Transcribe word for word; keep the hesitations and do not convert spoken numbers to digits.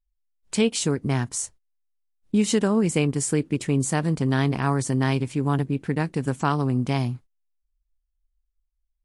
Take short naps. You should always aim to sleep between seven to nine hours a night if you want to be productive the following day.